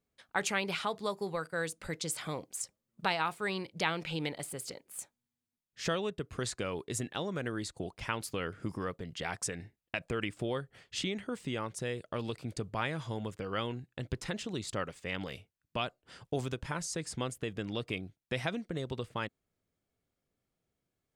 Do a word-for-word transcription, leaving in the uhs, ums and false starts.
are trying to help local workers purchase homes by offering down payment assistance. Charlotte DePrisco is an elementary school counselor who grew up in Jackson. At thirty-four, she and her fiancé are looking to buy a home of their own and potentially start a family. But over the past six months they've been looking, they haven't been able to find